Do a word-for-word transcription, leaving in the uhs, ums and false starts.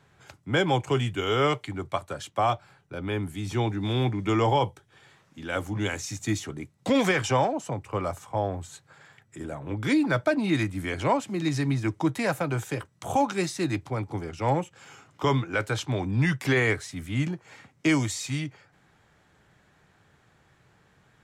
Même entre leaders qui ne partagent pas la même vision du monde ou de l'Europe. Il a voulu insister sur les convergences entre la France et la Hongrie. Il n'a pas nié les divergences, mais il les a mises de côté afin de faire progresser les points de convergence, comme l'attachement au nucléaire civil et aussi